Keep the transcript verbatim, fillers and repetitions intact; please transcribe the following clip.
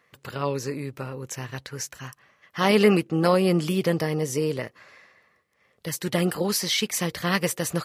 Brause über, o Zarathustra, heile mit neuen Liedern deine Seele, dass du dein großes Schicksal tragest, das noch